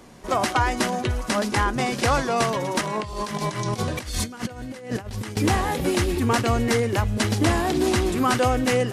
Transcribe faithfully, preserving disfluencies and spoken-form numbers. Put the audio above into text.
Tu m'as donné l'amour, tu m'as donné